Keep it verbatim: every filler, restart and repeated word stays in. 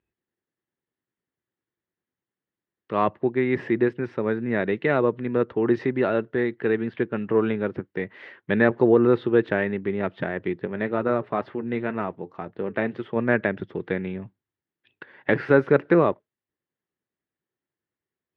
तो आपको क्या ये सीरियसनेस समझ नहीं आ रही क्या? आप अपनी मतलब थोड़ी सी भी आदत पे, क्रेविंग्स पे कंट्रोल नहीं कर सकते? मैंने आपको बोला था सुबह चाय नहीं पीनी, आप चाय पीते हो। मैंने कहा था फास्ट फूड नहीं खाना, आप वो खाते हो। टाइम से सोना है, टाइम से सोते नहीं हो। एक्सरसाइज करते हो आप?